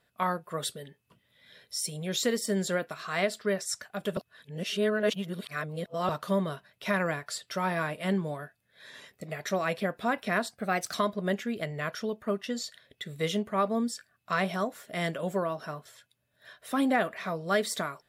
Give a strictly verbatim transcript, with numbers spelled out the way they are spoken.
R. Grossman. Senior citizens are at the highest risk of developing glaucoma, cataracts, dry eye, and more. The Natural Eye Care podcast provides complementary and natural approaches to vision problems, eye health, and overall health. Find out how lifestyle,